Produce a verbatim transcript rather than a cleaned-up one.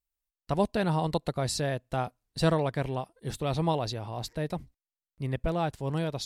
Tavoitteenahan on totta kai se, että seuraavalla kerralla, jos tulee samanlaisia haasteita, niin ne pelaajat voi nojata